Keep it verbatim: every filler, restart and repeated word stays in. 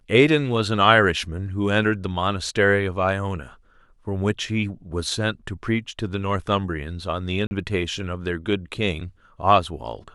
Aidan was an Irishman who entered the monastery of Iona, from which he was sent to preach to the Northumbrians on the invitation of their good king, Oswald.